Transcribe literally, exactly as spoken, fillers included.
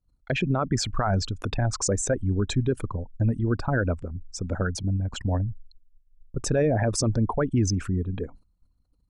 I should not be surprised if the tasks I set you were too difficult and that you were tired of them, said the herdsman next morning. But today I have something quite easy for you to do.